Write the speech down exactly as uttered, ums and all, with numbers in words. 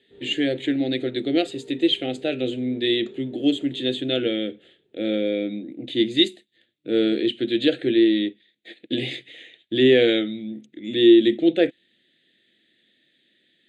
Je suis actuellement en école de commerce et cet été, je fais un stage dans une des plus grosses multinationales euh, euh, qui existent. Euh, et je peux te dire que les, les, les, euh, les, les contacts